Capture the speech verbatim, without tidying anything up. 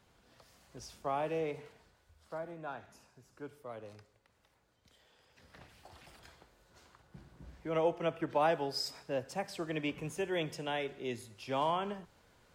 It's Friday, Friday night. It's Good Friday. If you want to open up your Bibles, the text we're going to be considering tonight is John